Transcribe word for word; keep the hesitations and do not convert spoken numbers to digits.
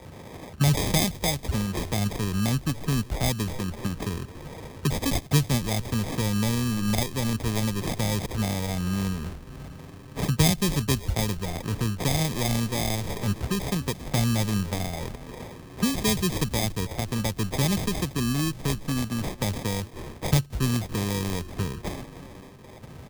My softball team sponsor Monkey King Pub has been featured. It's just different watching a show knowing you might run into one of the stars tomorrow on Mooney. Tobacco's a big part of that, with his giant wine glass and patient but fun-loving vibe. Here's Leslie Tobacco talking about the genesis of the new K Q E D special, Chuck Trees Bay Area Church.